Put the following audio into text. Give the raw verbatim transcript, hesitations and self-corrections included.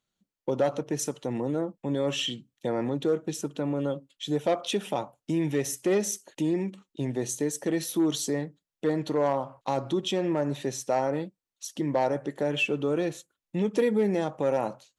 o dată pe săptămână, uneori și de mai multe ori pe săptămână. Și de fapt ce fac? Investesc timp, investesc resurse pentru a aduce în manifestare schimbarea pe care și-o doresc. Nu trebuie neapărat